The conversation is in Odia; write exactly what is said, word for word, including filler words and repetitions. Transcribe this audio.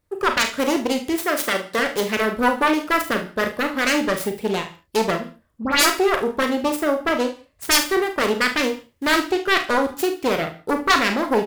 ପାଖରେ ବ୍ରିଟିଶ ଶବ୍ଦ ଏହାର ଭୌଗୋଳିକ ସମ୍ପର୍କ ହରାଇ ବସିଥିଲା ଏବଂ ଭାରତୀୟ ଉପନିବେଶ ଉପରେ ଶାସନ କରିବା ପାଇଁ ନୈତିକ ଔଚିତ୍ୟର ଉପନାମ ହୋଇ